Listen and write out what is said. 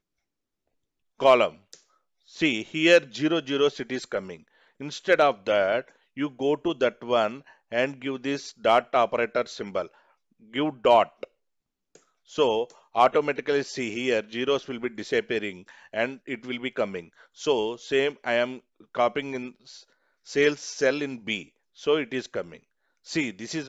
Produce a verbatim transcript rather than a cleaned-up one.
column. See here zero zero city is coming. Instead of that, you go to that one and give this dot operator symbol. Give dot. So automatically see here zeros will be disappearing and it will be coming. So same I am copying in sales cell in B. So it is coming. See, this is